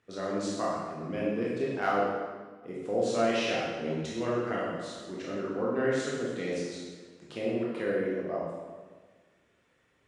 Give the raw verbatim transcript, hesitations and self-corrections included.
was on the spot, and the men lifted out a full-size shot weighing two hundred pounds, which under ordinary circumstances the cannon would carry about